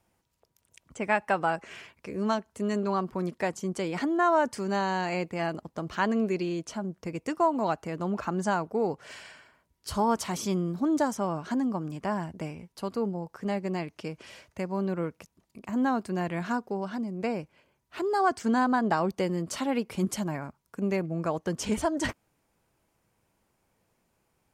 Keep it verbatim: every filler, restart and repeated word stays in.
제가 아까 막 이렇게 음악 듣는 동안 보니까 진짜 이 한나와 두나에 대한 어떤 반응들이 참 되게 뜨거운 것 같아요. 너무 감사하고 저 자신 혼자서 하는 겁니다. 네, 저도 뭐 그날그날 이렇게 대본으로 이렇게 한나와 두나를 하고 하는데 한나와 두나만 나올 때는 차라리 괜찮아요. 근데 뭔가 어떤 제삼자